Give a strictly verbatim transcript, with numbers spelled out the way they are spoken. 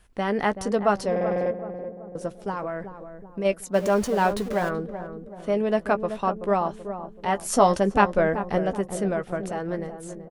Then add to the butter of flour. Mix but don't allow to brown. Thin with a cup of hot broth. Add salt and pepper and let it simmer for ten minutes.